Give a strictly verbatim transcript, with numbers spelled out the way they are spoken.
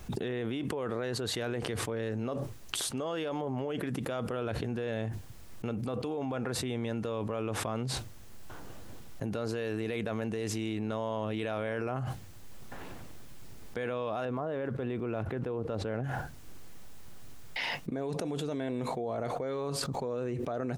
eh, vi por redes sociales que fue, no, no digamos muy criticada, pero la gente no, no tuvo un buen recibimiento para los fans. Entonces directamente decidí no ir a verla. Pero además de ver películas, ¿qué te gusta hacer? Me gusta mucho también jugar a juegos, juegos de disparo.